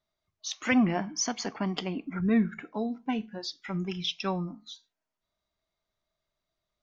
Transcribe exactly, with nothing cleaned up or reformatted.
Springer subsequently removed all the papers from these journals.